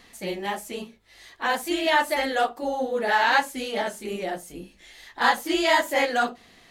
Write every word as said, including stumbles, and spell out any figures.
Hacen así, así hacen locura, así, así, así, así hacen locura.